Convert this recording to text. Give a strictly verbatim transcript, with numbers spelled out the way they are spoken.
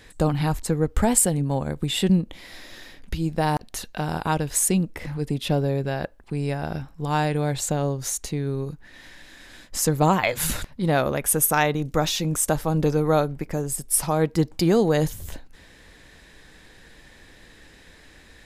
don't have to repress anymore. We shouldn't be that uh, out of sync with each other that we uh, lie to ourselves to survive. You know, like society brushing stuff under the rug because it's hard to deal with.